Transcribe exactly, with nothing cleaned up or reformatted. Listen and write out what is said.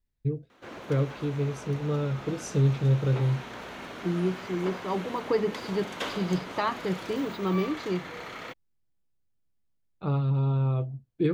viu? Foi algo que veio, assim, de uma crescente, né, pra mim. Isso, isso. Alguma coisa que te, te destaque assim ultimamente? Ah, eu